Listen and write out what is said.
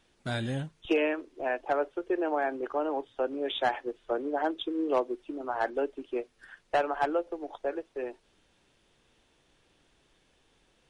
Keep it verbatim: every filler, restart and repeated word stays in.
بله که توسط نمایندگان استانی و شهرستانی و همچنین رابطین محلاتی که در محلات مختلف